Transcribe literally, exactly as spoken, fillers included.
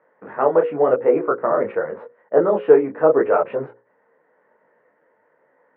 how much you want to pay for car insurance, and they'll show you coverage options.